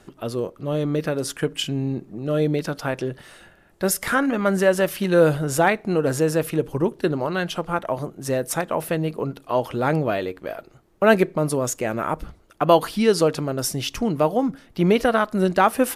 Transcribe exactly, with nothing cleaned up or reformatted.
Also neue Meta-Description, neue Meta-Title. Das kann, wenn man sehr, sehr viele Seiten oder sehr, sehr viele Produkte in einem Online-Shop hat, auch sehr zeitaufwendig und auch langweilig werden. Und dann gibt man sowas gerne ab. Aber auch hier sollte man das nicht tun. Warum? Die Metadaten sind dafür